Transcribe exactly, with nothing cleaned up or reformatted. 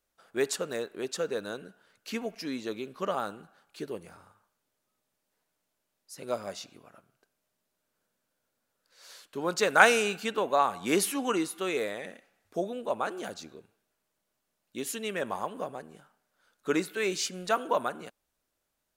외쳐내, 외쳐대는 기복주의적인 그러한 기도냐 생각하시기 바랍니다. 두 번째, 나의 기도가 예수 그리스도의 복음과 맞냐? 지금 예수님의 마음과 맞냐? 그리스도의 심장과 맞냐?